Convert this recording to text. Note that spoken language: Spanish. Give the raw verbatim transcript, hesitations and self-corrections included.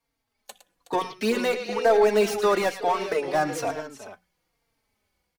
Contiene una buena historia con venganza.